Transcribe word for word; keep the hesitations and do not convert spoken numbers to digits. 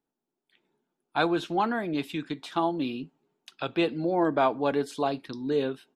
I was wondering if you could tell me a bit more about what it's like to live